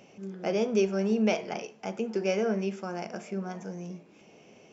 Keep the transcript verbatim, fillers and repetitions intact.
but then they've only met like I think together only for like a few months only